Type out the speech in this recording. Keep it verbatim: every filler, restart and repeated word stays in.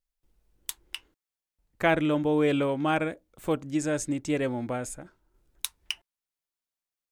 Kar lombo welo mar Fort Jesus nitiere Mombasa.